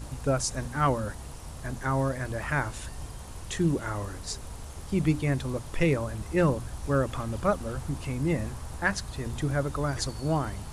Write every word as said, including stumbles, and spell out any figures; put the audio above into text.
thus an hour, an hour and a half, two hours. He began to look pale and ill, whereupon the butler, who came in, asked him to have a glass of wine.